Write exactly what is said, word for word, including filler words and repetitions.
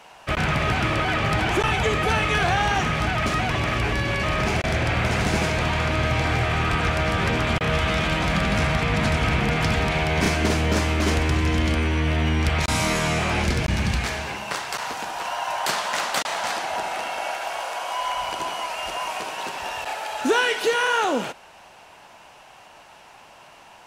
Can you bang your head? Thank you!